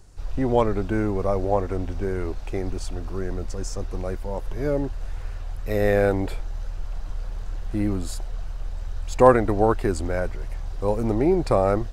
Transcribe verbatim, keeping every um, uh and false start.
He wanted to do what I wanted him to do. Came to some agreements. I sent the knife off to him, and he was starting to work his magic. Well, in the meantime,